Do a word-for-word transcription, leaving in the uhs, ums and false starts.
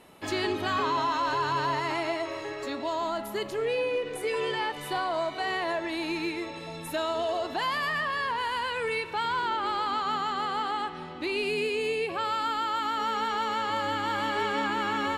Fly towards the dreams you left so very, so very far behind.